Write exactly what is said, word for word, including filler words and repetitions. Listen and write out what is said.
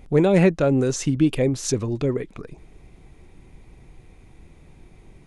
When I had done this, he became civil directly.